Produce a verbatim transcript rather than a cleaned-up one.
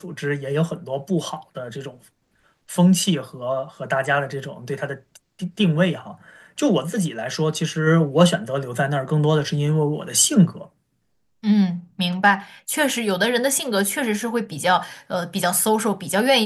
组织也有很多不好的这种风气和和大家的这种对它的定定位哈。就我自己来说，其实我选择留在那儿，更多的是因为我的性格。嗯，明白。确实，有的人的性格确实是会比较呃比较 social，比较愿意